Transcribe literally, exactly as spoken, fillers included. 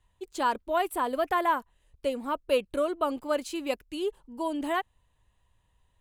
चारपॉय चालवत आला तेव्हा पेट्रोल बंकवरची व्यक्ती गोंधळात